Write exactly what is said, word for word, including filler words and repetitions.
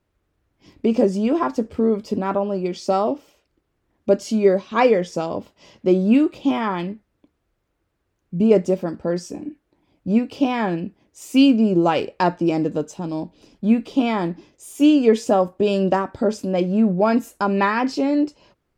Because you have to prove to not only yourself, but to your higher self that you can be a different person. You can see the light at the end of the tunnel. You can see yourself being that person that you once imagined